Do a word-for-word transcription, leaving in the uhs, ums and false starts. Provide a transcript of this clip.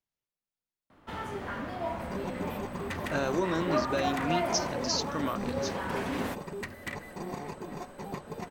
A woman is buying meat at the supermarket.